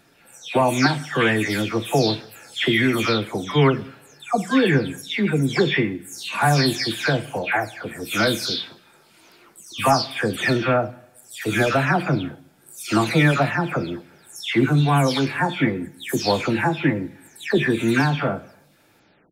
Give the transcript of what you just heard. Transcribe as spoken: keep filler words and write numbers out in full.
while masquerading as a force for universal good, a brilliant, even witty, highly successful act of hypnosis. But, said Tinter, it never happened. Nothing ever happened. Even while it was happening, it wasn't happening. It didn't matter.